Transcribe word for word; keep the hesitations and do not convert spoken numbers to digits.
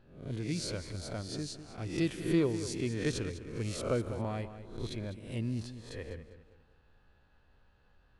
Under these circumstances, I did feel the sting bitterly when he spoke of my putting an end to him.